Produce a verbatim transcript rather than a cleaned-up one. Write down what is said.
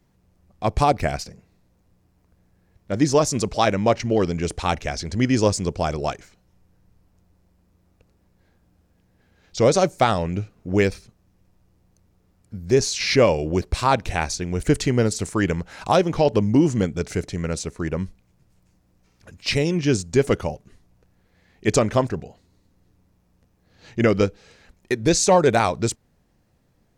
of podcasting. Now, these lessons apply to much more than just podcasting. To me, these lessons apply to life. So as I've found with this show, with podcasting, with fifteen minutes to Freedom, I'll even call it the movement that fifteen minutes to Freedom, change is difficult. It's uncomfortable. You know, the it, this started out, this